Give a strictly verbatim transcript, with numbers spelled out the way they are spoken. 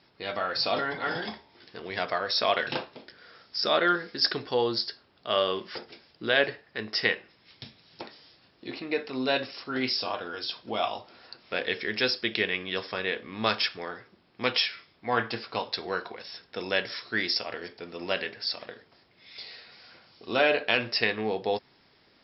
We have our soldering iron, and we have our solder. Solder is composed of lead and tin. You can get the lead-free solder as well, but if you're just beginning, you'll find it much more, much more difficult to work with, the lead-free solder, than the leaded solder. Lead and tin will both